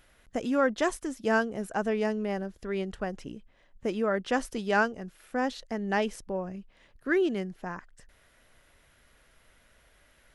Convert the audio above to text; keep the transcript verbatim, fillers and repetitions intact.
that you are just as young as other young men of three and twenty, that you are just a young and fresh and nice boy, green in fact.